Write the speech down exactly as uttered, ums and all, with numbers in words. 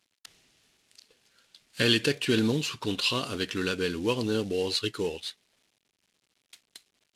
Elle est actuellement sous contrat avec le label Warner Bros Records.